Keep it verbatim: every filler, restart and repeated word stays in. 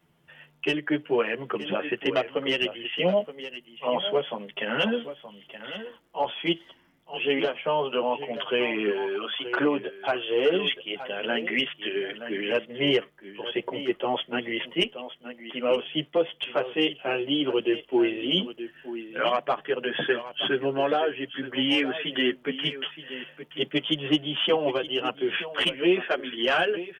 quelques poèmes comme ça. C'était ma première édition en soixante-quinze. Ensuite, j'ai eu la chance de rencontrer euh, aussi Claude Agege, qui est un linguiste euh, que j'admire pour ses compétences linguistiques, qui m'a aussi postfacé un livre de poésie. Alors à partir de ce, ce moment-là, j'ai publié aussi des petites, des petites éditions, on va dire un peu privées, familiales,